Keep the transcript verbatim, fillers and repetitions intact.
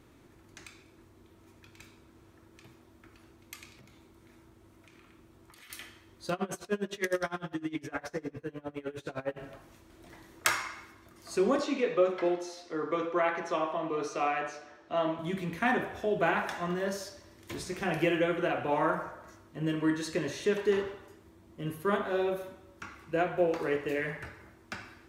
So I'm going to spin the chair around and do the exact same thing on the other side. So once you get both bolts or both brackets off on both sides, um, you can kind of pull back on this just to kind of get it over that bar, and then we're just going to shift it in front of that bolt right there,